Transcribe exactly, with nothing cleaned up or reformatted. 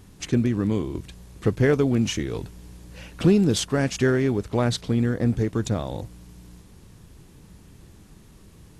which can be removed. Prepare the windshield. Clean the scratched area with glass cleaner and paper towel.